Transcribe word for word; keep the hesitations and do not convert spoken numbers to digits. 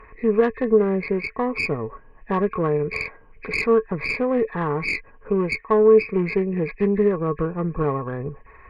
He recognizes also, at a glance, the sort of silly ass who is always losing his India rubber umbrella ring.